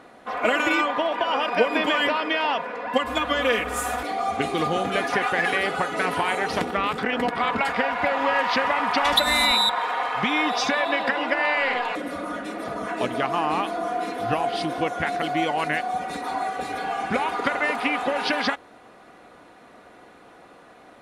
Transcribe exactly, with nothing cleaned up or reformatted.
को बाहर करने में कामयाब पटना पायरेट्स। बिल्कुल होम लेग से पहले पटना पायरेट्स अपना आखिरी मुकाबला खेलते हुए शिवम चौधरी बीच से निकल गए और यहां ड्रॉप सुपर टैकल भी ऑन है। ब्लॉक करने की कोशिश